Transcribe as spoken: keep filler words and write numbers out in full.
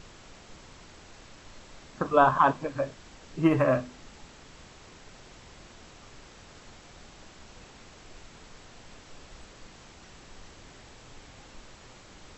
Sebelahan. Iya.